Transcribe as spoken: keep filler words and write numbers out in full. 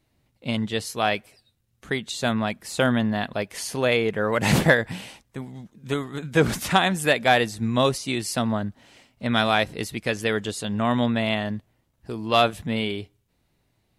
and just like preach some like sermon that like slayed or whatever. The, the the times that God has most used someone in my life is because they were just a normal man who loved me